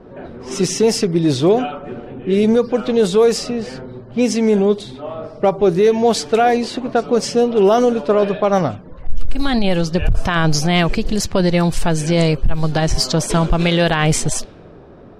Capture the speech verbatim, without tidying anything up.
se sensibilizou e me oportunizou esses quinze minutos para poder mostrar isso que está acontecendo lá no litoral do Paraná. De que maneira os deputados, né, o que, que eles poderiam fazer aí para mudar essa situação, para melhorar essas?